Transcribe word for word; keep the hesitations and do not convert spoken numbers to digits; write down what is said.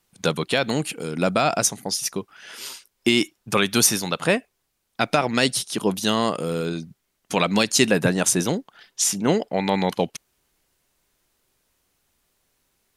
d'avocat, donc euh, là-bas à San Francisco. Et dans les deux saisons d'après, à part Mike qui revient euh, pour la moitié de la dernière saison, sinon on n'en entend